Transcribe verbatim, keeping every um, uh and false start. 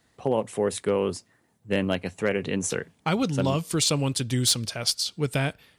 pullout force goes than like a threaded insert. I would so love for someone to do some tests with that,